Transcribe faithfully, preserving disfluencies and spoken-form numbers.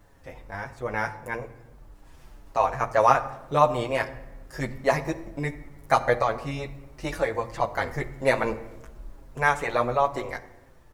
โอเคนะชัวร์นะงั้นต่อนะครับแต่ว่ารอบนี้เนี่ยคืออยากให้นึกกลับไปตอนที่ที่เคยเวิร์กช็อปกันคือเนี่ยมันหน้าเสร็จแล้วมันรอบจริงอ่ะ